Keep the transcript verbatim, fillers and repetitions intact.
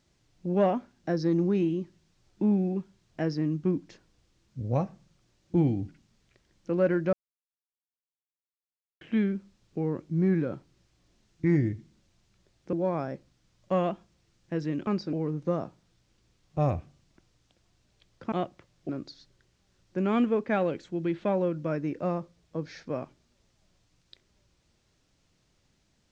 W as in we, oo as in boot. W, oo. The letter W, plu or mule. U. The Y, uh as in unson or the. Uh. Up. The non-vocalics will be followed by the uh of schwa.